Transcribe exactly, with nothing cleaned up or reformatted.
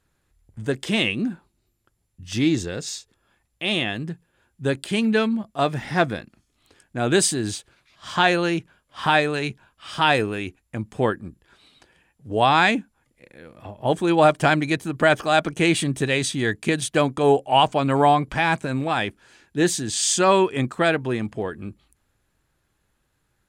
the King, Jesus, and the kingdom of heaven. Now, this is highly, highly, highly important. Why? Hopefully we'll have time to get to the practical application today so your kids don't go off on the wrong path in life. This is so incredibly important.